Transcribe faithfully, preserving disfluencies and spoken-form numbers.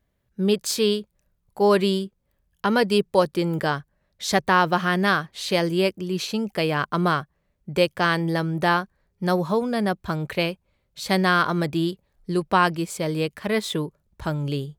ꯃꯤꯠꯁꯤ, ꯀꯣꯔꯤ ꯑꯃꯗꯤ ꯄꯣꯇꯤꯟꯒ ꯁꯇꯥꯚꯥꯍꯅ ꯁꯦꯜꯌꯦꯛ ꯂꯤꯁꯤꯡ ꯀꯌꯥ ꯑꯃ ꯗꯦꯛꯀꯥꯟ ꯂꯝꯗ ꯅꯧꯍꯧꯅꯅ ꯐꯪꯈ꯭ꯔꯦ, ꯁꯅꯥ ꯑꯃꯗꯤ ꯂꯨꯄꯥꯒꯤ ꯁꯦꯜꯌꯦꯛ ꯈꯔꯁꯨ ꯐꯪꯂꯤ꯫